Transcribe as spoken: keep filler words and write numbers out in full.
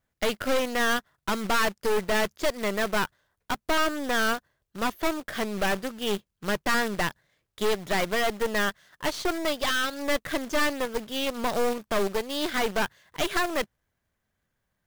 ꯑꯩꯈꯣꯏꯅ ꯑꯝꯕꯥꯇꯨꯔꯗ ꯆꯠꯅꯅꯕ ꯑꯄꯥꯝꯅ ꯃꯐꯝ ꯈꯟꯕ ꯑꯗꯨꯒꯤ ꯃꯇꯥꯡꯗ ꯀꯦꯕ ꯗ꯭ꯔꯥꯏꯚꯔ ꯑꯗꯨꯅ ꯑꯁꯨꯝꯅ ꯌꯥꯝꯅ ꯈꯟꯖꯥꯟꯅꯕꯒꯤ ꯃꯑꯣꯡ ꯇꯧꯒꯅꯤ ꯍꯥꯏꯕ ꯑꯩꯍꯥꯛꯅ